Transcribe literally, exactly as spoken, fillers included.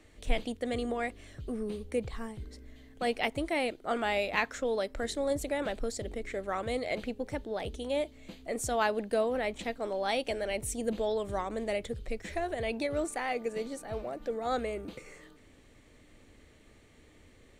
can't eat them anymore. Ooh, good times. Like, I think I, on my actual, like, personal Instagram, I posted a picture of ramen, and people kept liking it, and so I would go and I'd check on the like, and then I'd see the bowl of ramen that I took a picture of, and I'd get real sad, because I just, I want the ramen.